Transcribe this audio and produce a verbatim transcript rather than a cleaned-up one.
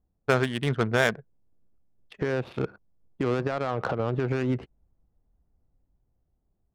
这是一定存在的。确实，有的家长可能就是一